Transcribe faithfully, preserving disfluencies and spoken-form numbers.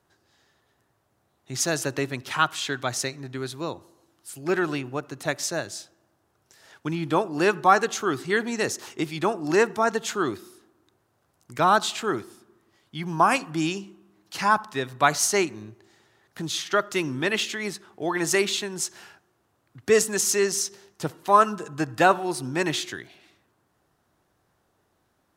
He says that they've been captured by Satan to do his will. It's literally what the text says. When you don't live by the truth, hear me this, if you don't live by the truth, God's truth, you might be captive by Satan, constructing ministries, organizations, businesses to fund the devil's ministry.